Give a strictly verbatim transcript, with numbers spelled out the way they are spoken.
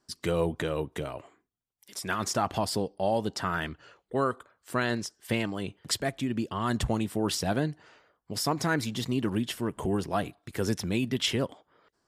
go, go, go. It's nonstop hustle all the time. Work, friends, family, expect you to be on twenty-four seven? Well, sometimes you just need to reach for a Coors Light because it's made to chill.